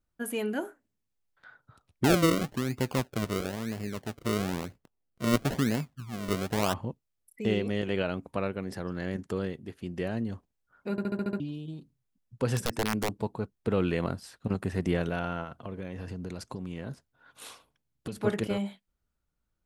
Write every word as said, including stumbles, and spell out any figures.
Haciendo? Bien, bien, estoy un poco aburrido, imagínate que en mi oficina, donde trabajo, eh, me Sí. delegaron para organizar un evento de, de fin de año y pues estoy teniendo un poco de problemas con lo que sería la organización de las comidas, pues ¿Por porque lo- qué?